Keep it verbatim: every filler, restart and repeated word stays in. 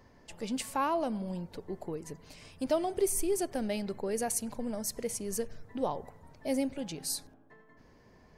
Porque a gente fala muito o coisa. Então não precisa também do coisa, assim como não se precisa do algo. Exemplo disso.